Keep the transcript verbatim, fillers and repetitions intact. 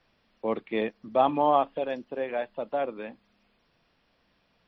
porque vamos a hacer entrega esta tarde